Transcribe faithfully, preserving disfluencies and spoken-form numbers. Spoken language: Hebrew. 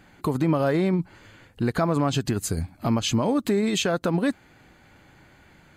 עובדים הרעים לכמה זמן שתרצה. המשמעות היא שהתמריץ